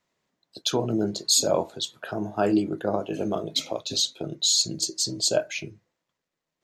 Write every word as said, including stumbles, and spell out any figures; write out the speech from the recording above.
The tournament itself has become highly regarded among its participants since its inception.